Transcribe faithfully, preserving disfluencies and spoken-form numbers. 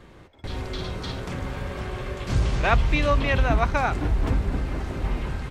¡Rápido, mierda! ¡Baja!